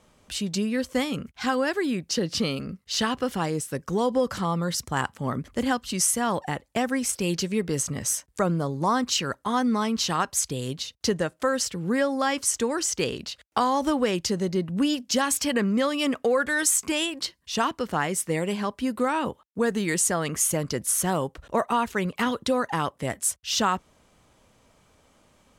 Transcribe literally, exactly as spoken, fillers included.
You do your thing, however you cha-ching. Shopify is the global commerce platform that helps you sell at every stage of your business. From the launch your online shop stage to the first real-life store stage, all the way to the did we just hit a million orders stage. Shopify's there to help you grow. Whether you're selling scented soap or offering outdoor outfits, Shop